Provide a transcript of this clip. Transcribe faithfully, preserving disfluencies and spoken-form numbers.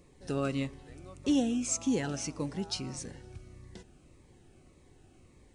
Vitória, e eis que ela se concretiza.